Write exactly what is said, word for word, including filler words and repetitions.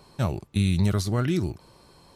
и не развалил,